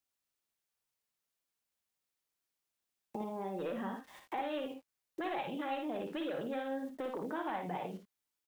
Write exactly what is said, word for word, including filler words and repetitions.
À, vậy hả? Ê, mấy bạn hay thì ví dụ như tui cũng có vài bạn